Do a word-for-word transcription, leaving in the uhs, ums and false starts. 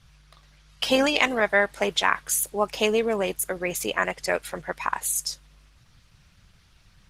Kaylee and River play jacks, while Kaylee relates a racy anecdote from her past.